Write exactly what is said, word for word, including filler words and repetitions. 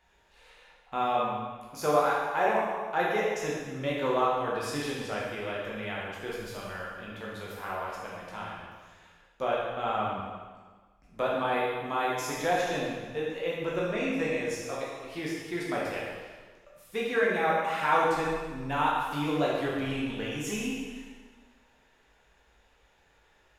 Um, so I, I don't I get to make a lot more decisions, I feel like, than the average business owner in terms of how I spend my time. But um, but my my suggestion, it, it, but the main thing is, okay, here's here's my tip. Figuring out how to not feel like you're being lazy